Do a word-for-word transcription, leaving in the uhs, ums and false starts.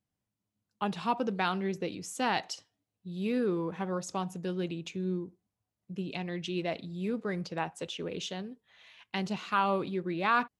on top of the boundaries that you set, you have a responsibility to the energy that you bring to that situation and to how you react